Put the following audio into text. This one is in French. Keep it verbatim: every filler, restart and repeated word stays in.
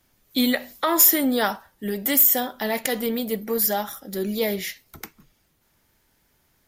Il enseigna le dessin à l'Académie des beaux-arts de Liège.